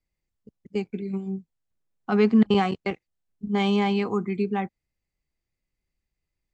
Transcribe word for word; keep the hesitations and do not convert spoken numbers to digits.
देख रही हूँ। अब एक नई आई है, नई आई है ओटीटी प्लेटफॉर्म।